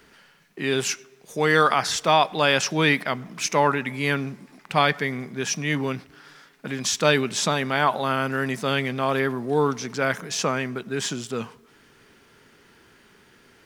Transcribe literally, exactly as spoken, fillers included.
is where I stopped last week. I started again typing this new one. I didn't stay with the same outline or anything, and not every word's exactly the same, but this is the